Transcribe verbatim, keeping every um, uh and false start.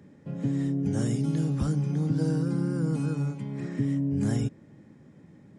nine भन्नुला